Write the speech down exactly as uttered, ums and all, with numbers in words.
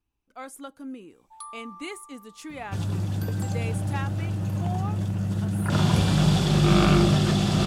Ursula Camille, and this is the Triage Room. Today's topic, for